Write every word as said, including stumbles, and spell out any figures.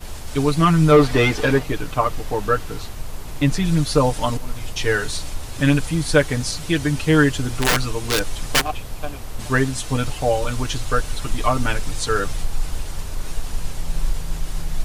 It was not in those days etiquette to talk before breakfast, and seated himself on one of these chairs, and in a few seconds he had been carried to the doors of the lift, from which kind of grated splendid hall in which his breakfast would be automatically served.